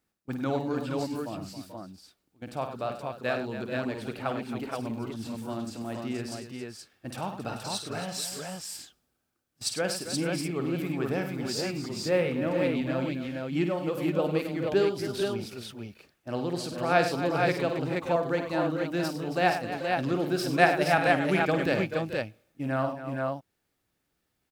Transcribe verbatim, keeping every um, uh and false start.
with no emergency, no emergency funds. funds. We're going to talk about talk that a little bit more next week, how we can get some emergency funds, some ideas, ideas, and talk about stress. stress. The stress that many of you are living with every single day, knowing, you know, you know, you don't know if you're going to make your bills this week. And a little surprise, a little hiccup, a little car breakdown, a little this, a little that, and little this and that. They happen every week, don't they? Don't they? You know, you know.